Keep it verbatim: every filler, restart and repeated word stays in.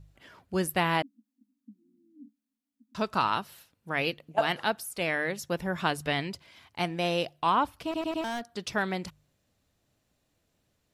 was that took off, right? Yep. Went upstairs with her husband, and they off camera determined